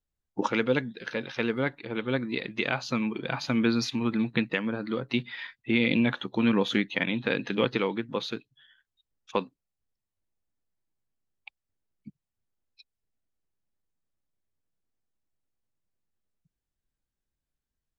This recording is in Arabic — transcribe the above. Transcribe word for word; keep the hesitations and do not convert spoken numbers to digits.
وخلي بالك خلي خلي بالك خلي بالك دي دي احسن احسن بيزنس موديل ممكن تعملها دلوقتي، هي انك تكون الوسيط. يعني انت انت دلوقتي لو جيت بصيت. اتفضل.